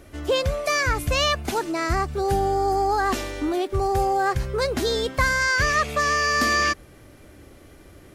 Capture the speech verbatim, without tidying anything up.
เห็นหน้าเซฟโคตรน่ากลัวมืดมัวเหมือนผีตา